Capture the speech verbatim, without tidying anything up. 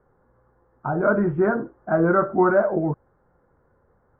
À l'origine, elle recourait au